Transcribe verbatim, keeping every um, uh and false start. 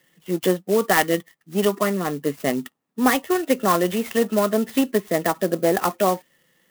Futures both added zero point one percent. Micron Technology slid more than three percent after the bell after